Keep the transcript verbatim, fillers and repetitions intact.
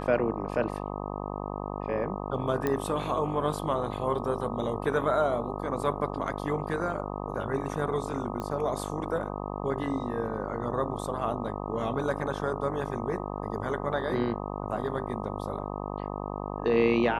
فرود مفلفل، فاهم؟ طب ما دي بصراحة أول مرة أسمع عن الحوار ده. طب ما لو كده بقى ممكن أظبط معاك يوم كده وتعمل لي فيها الرز اللي بلسان العصفور ده، وأجي آه، أجربه بصراحة عندك، وأعمل لك أنا شوية بامية في البيت أجيبها لك وأنا جاي. امم هتعجبك جدا بصراحة. إيه يا